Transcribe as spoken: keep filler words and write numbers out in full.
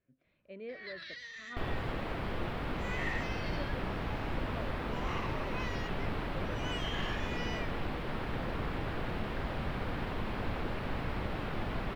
And it was the power.